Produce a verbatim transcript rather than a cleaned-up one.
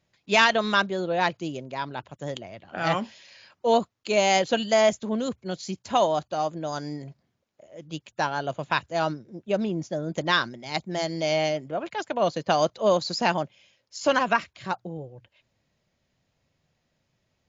Ja, de, man bjuder ju alltid in gamla partiledare. Ja. Och eh, så läste hon upp något citat av någon diktare eller författare. Jag, jag minns nu inte namnet, men eh, det var väl ganska bra citat. Och så säger hon, såna vackra ord